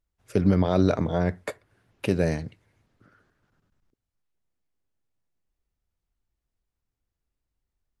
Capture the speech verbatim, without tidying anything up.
فيلم معلق معاك كده يعني.